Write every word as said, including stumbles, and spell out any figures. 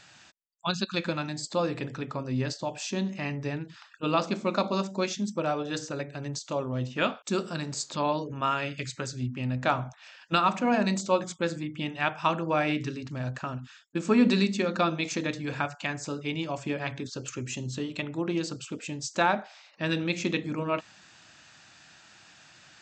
Once you click on uninstall, you can click on the yes option, and then it will ask you for a couple of questions, but I will just select uninstall right here to uninstall my ExpressVPN account. Now, after I uninstall ExpressVPN app, how do I delete my account? Before you delete your account, make sure that you have canceled any of your active subscriptions. So you can go to your subscriptions tab and then make sure that you do not